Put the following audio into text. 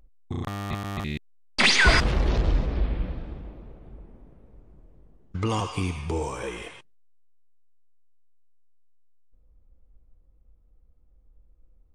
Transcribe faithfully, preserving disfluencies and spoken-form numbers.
Blocky boy.